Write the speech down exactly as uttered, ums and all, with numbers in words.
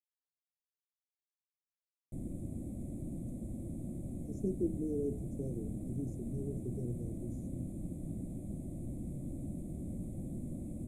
I think it'd be all right to travel. I just should never forget about this.